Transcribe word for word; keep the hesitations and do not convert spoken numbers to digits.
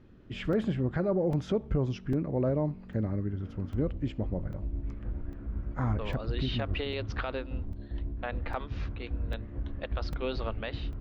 Ich weiß nicht, man kann aber auch in Third-Person spielen, aber leider, keine Ahnung, wie das jetzt funktioniert. Ich mach mal weiter. Ah, so, ich hab also ich habe hier jetzt gerade einen kleinen Kampf gegen einen etwas größeren Mech.